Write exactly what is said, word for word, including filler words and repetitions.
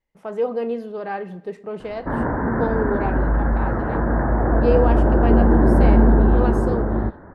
fazer, organiza os horários dos teus projetos com o horário da tua casa, né? E aí eu acho que vai dar tudo certo. Em relação